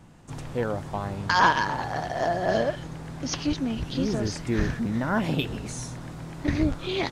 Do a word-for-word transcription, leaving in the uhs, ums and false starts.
Terrifying. Uh, excuse me. Jesus. Jesus, dude. Nice.